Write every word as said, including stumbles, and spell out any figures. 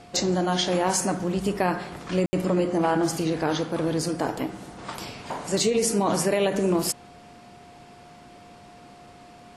Rečem, da naša jasna politika glede prometne varnosti že kaže prve rezultate. Začeli smo z relativno